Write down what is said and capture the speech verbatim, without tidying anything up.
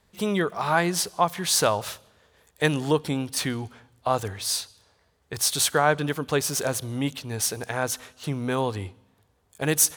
taking your eyes off yourself and looking to others. It's described in different places as meekness and as humility. And it's